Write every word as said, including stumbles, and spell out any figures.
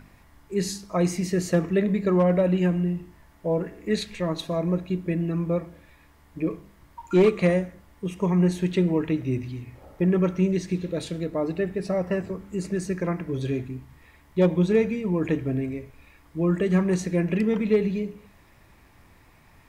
इस आईसी से सैम्पलिंग भी करवा डाली हमने और इस ट्रांसफार्मर की पिन नंबर जो एक है उसको हमने स्विचिंग वोल्टेज दे दिए। पिन नंबर तीन इसकी कैपेसिटर के पॉजिटिव के साथ है तो इसमें से करंट गुजरेगी, जब गुजरेगी वोल्टेज बनेंगे। वोल्टेज हमने सेकेंडरी में भी ले लिए